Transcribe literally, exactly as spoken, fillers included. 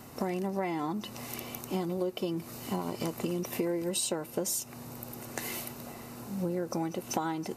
brain around and looking uh, at the inferior surface, we are going to find